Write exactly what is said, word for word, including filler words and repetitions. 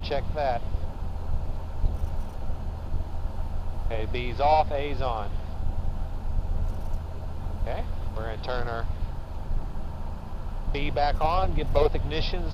Check that. Okay, B's off, A's on. Okay, we're going to turn our B back on, get both ignitions